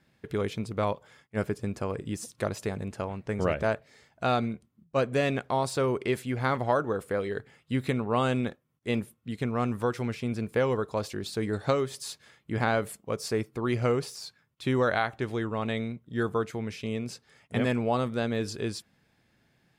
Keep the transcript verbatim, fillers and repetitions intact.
stipulations about, you know, if it's Intel, you got to stay on Intel and things right. like that. Um, but then also, if you have hardware failure, you can run in you can run virtual machines in failover clusters. So your hosts, you have, let's say, three hosts. Two are actively running your virtual machines, and yep. then one of them is is